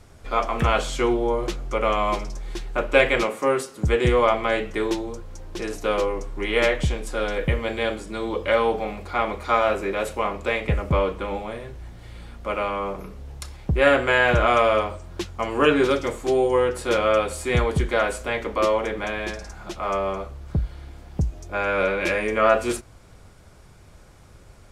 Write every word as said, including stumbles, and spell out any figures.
Uh, I'm not sure, but um, I think in the first video I might do is the reaction to Eminem's new album Kamikaze. That's what I'm thinking about doing. But um, yeah, man, uh, I'm really looking forward to uh, seeing what you guys think about it, man. Uh, uh, and you know, I just